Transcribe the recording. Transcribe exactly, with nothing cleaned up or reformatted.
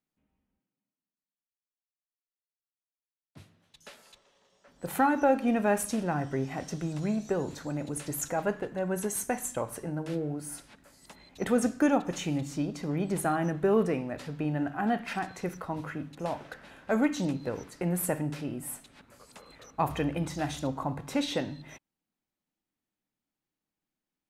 The Freiburg University Library had to be rebuilt when it was discovered that there was asbestos in the walls. It was a good opportunity to redesign a building that had been an unattractive concrete block, originally built in the seventies. After an international competition,